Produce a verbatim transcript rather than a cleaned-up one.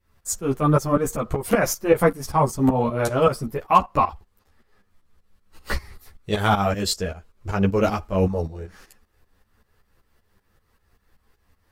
Utan det som var listat på flest, det är faktiskt han som har eh, rösten till Appa. Ja, just det. Han är både Appa och Momo.